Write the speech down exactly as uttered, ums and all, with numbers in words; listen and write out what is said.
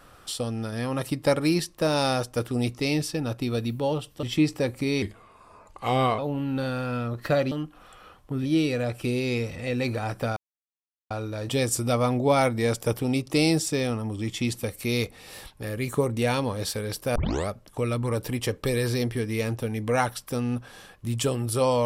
È una chitarrista statunitense nativa di Boston, musicista che ha un uh, carino musiera che è legata al jazz d'avanguardia statunitense, una musicista che eh, ricordiamo essere stata collaboratrice per esempio di Anthony Braxton, di John Zorn,